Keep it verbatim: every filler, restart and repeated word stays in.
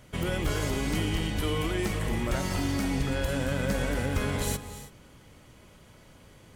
Neumí tolik mraků nést.